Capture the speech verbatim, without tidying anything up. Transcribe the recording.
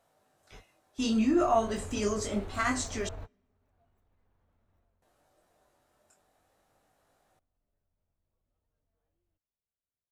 He knew all the fields and pastures.